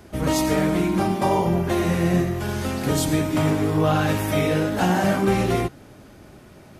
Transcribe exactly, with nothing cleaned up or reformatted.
For sparing a moment, 'cause with you I feel I really